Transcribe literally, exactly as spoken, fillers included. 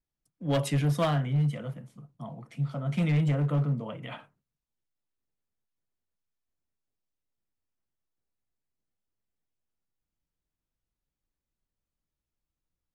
我其实算林俊杰的粉丝啊，我听可能听林俊杰的歌更多一点。